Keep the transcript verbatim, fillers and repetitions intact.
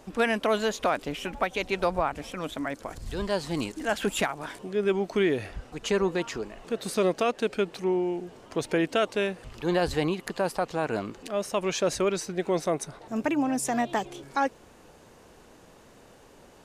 Până într-o zi toate și după aceea te doboară și nu se mai poate. De unde ați venit? De la Suceava. Gând de bucurie. Cu ce rugăciune? Pentru sănătate, pentru prosperitate. De unde ați venit? Cât a stat la rând? Am stat vreo șase ore, sunt din Constanța. În primul rând sănătate.